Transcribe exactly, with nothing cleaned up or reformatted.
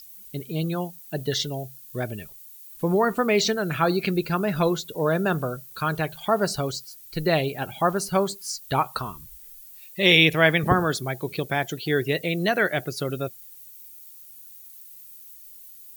in annual additional revenue. For more information on how you can become a host or a member, contact Harvest Hosts today at harvest hosts dot com. Hey, Thriving Farmers, Michael Kilpatrick here with yet another episode of the